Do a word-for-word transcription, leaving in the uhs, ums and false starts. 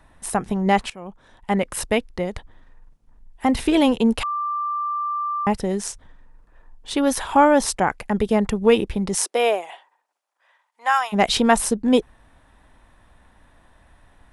something natural and expected, and feeling in matters, she was horror-struck and began to weep in despair, knowing that she must submit